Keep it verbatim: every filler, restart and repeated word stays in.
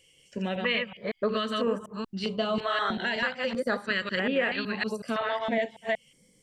Costuma ver? Eu gosto de dar uma. Ah, já que a gente tem alfaiataria, eu vou buscar uma alfaiataria